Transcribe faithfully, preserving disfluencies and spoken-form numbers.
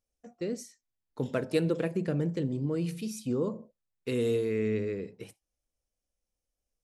partes, compartiendo prácticamente el mismo edificio, eh,